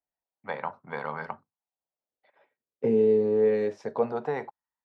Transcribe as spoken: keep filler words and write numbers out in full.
Vero, vero, vero. E secondo te